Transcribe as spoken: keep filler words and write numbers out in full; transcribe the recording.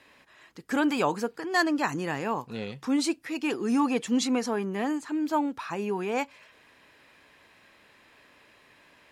그런데 여기서 끝나는 게 아니라요. 네. 분식회계 의혹의 중심에 서 있는 삼성바이오의